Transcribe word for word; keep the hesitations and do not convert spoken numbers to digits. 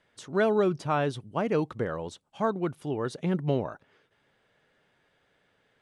It's railroad ties, white oak barrels, hardwood floors, and more.